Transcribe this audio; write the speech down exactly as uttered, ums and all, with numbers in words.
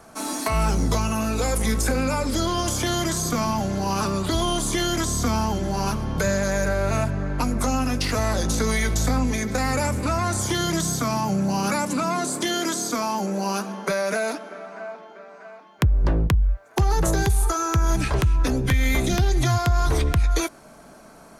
I'm gonna love you till I lose you to someone, lose you to someone better. I'm gonna try till you tell me that I've lost you to someone, I've lost you to someone better. What's the fun in being young? If